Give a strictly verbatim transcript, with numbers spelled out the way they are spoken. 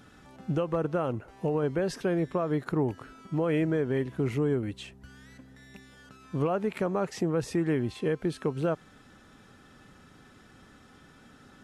Dobar dan, ovo je Beskrajni plavi krug. Moje ime je Veljko Žujović. Vladika Maksim Vasiljević, episkop Zapad.